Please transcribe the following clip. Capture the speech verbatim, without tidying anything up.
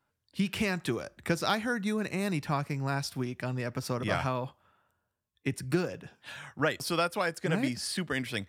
He can't do it. Because I heard you and Annie talking last week on the episode about yeah. how it's good. Right. So that's why it's going right? to be super interesting.